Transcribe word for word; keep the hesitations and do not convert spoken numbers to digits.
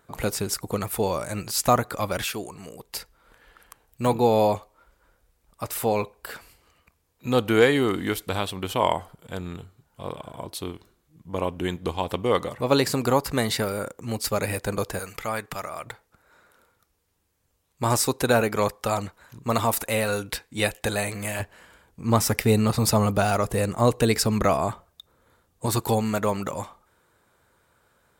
plötsligt skulle kunna få en stark aversion mot något, att folk... No, du är ju just det här som du sa, en, alltså bara att du inte hatar bögar. Vad var liksom grottmänniska motsvarigheten då till en Pride-parad? Man har suttit där i grottan, man har haft eld jättelänge, massa kvinnor som samlar bär åt en, allt är liksom bra. Och så kommer de då.